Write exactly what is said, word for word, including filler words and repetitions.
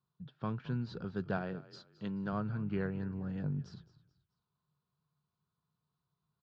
Functions of the Diets in non-Hungarian lands.